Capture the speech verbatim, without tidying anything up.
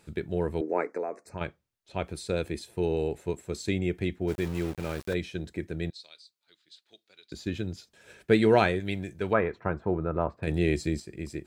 a bit more of a white glove type type of service for, for, for senior people within the organization to give them insights, hopefully support better decisions. But you're right. I mean, the way it's transformed in the last ten years is is it